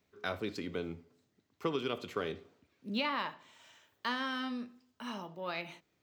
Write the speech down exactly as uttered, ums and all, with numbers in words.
athletes that you've been privileged enough to train? Yeah. Um, oh, boy.